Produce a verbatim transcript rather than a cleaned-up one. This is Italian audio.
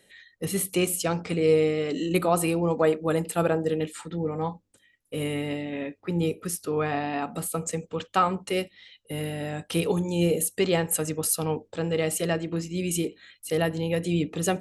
se stessi, anche le, le cose che uno poi vuole intraprendere nel futuro, no? Eh, quindi questo è abbastanza importante, eh, che ogni esperienza si possano prendere sia i lati positivi sia, sia i lati negativi. Per esempio,